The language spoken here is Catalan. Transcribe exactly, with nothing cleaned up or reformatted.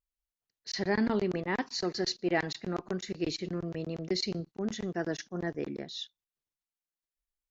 Seran eliminats els aspirants que no aconsegueixin un mínim de cinc punts en cadascuna d'elles.